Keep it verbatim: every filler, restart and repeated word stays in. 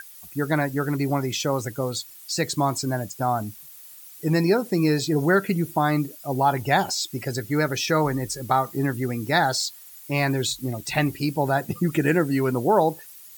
You're gonna you're gonna be one of these shows that goes six months and then it's done. And then the other thing is, you know, where could you find a lot of guests? Because if you have a show and it's about interviewing guests, and there's, you know, ten people that you could interview in the world,